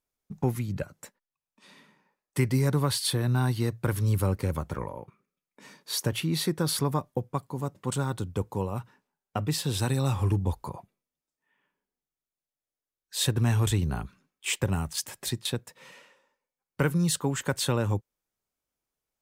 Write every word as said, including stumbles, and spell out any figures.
povídat. Tydiadova scéna je první velké Waterloo. Stačí si ta slova opakovat pořád dokola, aby se zaryla hluboko. sedmého října čtrnáct třicet, první zkouška celého